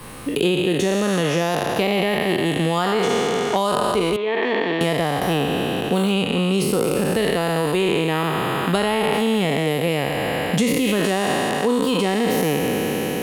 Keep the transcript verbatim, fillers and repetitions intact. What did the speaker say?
ایک جرمن نژاد کینیڈا کی ایک معالج اور طبیعیاتی کیمیاء ہیں۔ انہیں انیس سو اکہتر کا نوبیل انعام برائے کیمیا دیا گیا، جس کی وجہ ان کی جانب سے